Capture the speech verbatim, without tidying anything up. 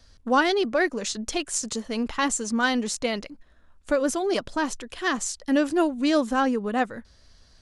Why any burglar should take such a thing passes my understanding, for it was only a plaster cast, and of no real value whatever.